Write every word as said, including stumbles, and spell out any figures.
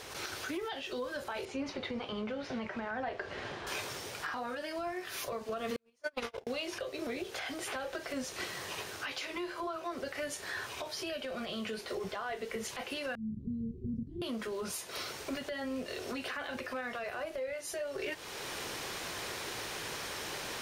pretty much all of the fight scenes between the Angels and the Chimera, like however they were or whatever the reason, they always got me really tensed up because I don't know who I want, because obviously I don't want the Angels to all die because Akiba and all the good Angels, but then we can't have the Chimera die either, so it's